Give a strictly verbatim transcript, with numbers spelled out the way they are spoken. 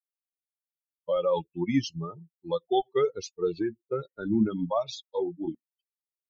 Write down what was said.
Per al turisme, la coca es presenta en un envàs al buit.